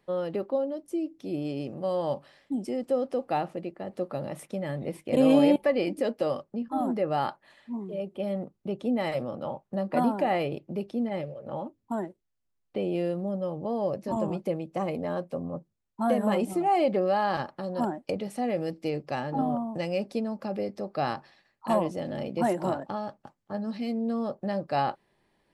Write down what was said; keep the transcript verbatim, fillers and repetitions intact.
旅行の地域もはい。中東とかアフリカとかが好きなんですけど、やっぱええりちょっと日本はい。ではうん。経験できないもの、なんか理はい。解できないものっはい。ていうものをちょっと見てはい。みたいなと思って、はい。まあ、イスはい。ラエルはあのはい。エルサレムっていうかあのああ、嘆きの壁とかあるはじゃないあ。はい。ですか。はい。あ、あの辺のなんか